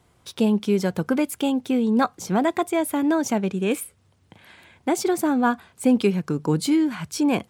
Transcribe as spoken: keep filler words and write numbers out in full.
木研究所特別研究員の島田克也さんのおしゃべりです。名城さんはせんきゅうひゃくごじゅうはちねん